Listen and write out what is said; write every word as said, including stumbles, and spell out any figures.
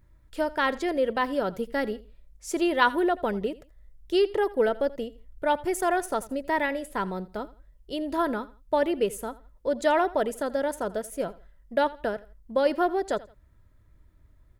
ମୁଖ୍ୟ କାର୍ଯ୍ୟନିର୍ବାହୀ ଅଧିକାରୀ ଶ୍ରୀ ରାହୁଲ ପଣ୍ଡିତ, କିଟ୍‌ର କୁଳପତି ପ୍ରଫେସର ସସ୍ମିତାରାଣୀ ସାମନ୍ତ, ଇନ୍ଧନ, ପରିବେଶ ଓ ଜଳ ପରିଷଦର ସଦସ୍ୟ ଡକ୍ଟର ବୈଭବ ଚ